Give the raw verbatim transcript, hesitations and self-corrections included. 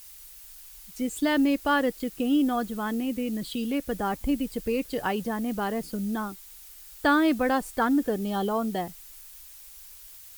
जिसलै में भारत च केईं नौजवानें दे नशीले पदार्थें दी चपेट च आई जाने बारै सुननां तां एह् बड़ा सटन्न करने आह्‌ला होंदा ऐ।